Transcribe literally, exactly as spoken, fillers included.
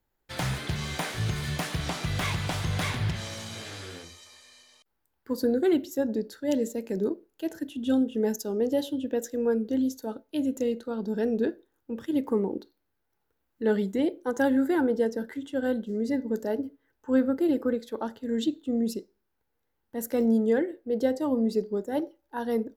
Pour ce nouvel épisode de Truelle et sac à dos, quatre étudiantes du Master Médiation du patrimoine, de l'histoire et des territoires de Rennes deux ont pris les commandes. Leur idée, interviewer un médiateur culturel du musée de Bretagne pour évoquer les collections archéologiques du musée. Pascal Nignol, médiateur au musée de Bretagne, à Rennes